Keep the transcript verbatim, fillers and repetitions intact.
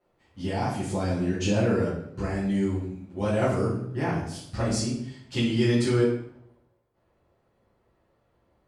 Yeah, if you fly a Learjet or a brand new whatever, yeah, it's pricey. Can you get into it